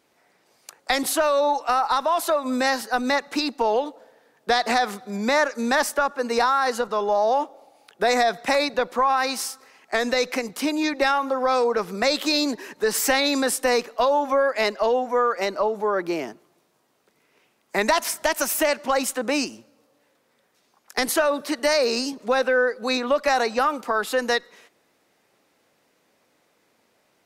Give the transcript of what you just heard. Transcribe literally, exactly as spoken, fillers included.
And so uh, I've also mes- uh, met people that have met, messed up in the eyes of the law. They have paid the price, and they continue down the road of making the same mistake over and over and over again. And that's, that's a sad place to be. And so today, whether we look at a young person that